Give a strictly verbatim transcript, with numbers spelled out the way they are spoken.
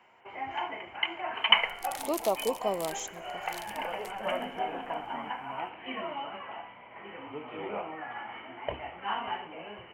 Кто такой Калашников?